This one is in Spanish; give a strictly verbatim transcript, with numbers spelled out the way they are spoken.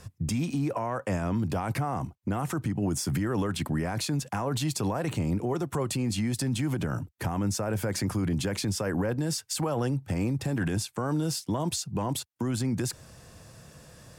D E R M dot com. Not for people with severe allergic reactions, allergies to lidocaine, or the proteins used in Juvederm. Common side effects include injection site redness, swelling, pain, tenderness, firmness, lumps, bumps, bruising, disc...